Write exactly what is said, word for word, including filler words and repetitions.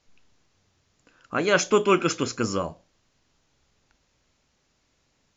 а я что только что сказал